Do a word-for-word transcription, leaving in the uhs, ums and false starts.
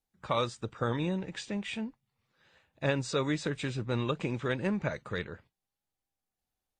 caused the Permian extinction, and so researchers have been looking for an impact crater.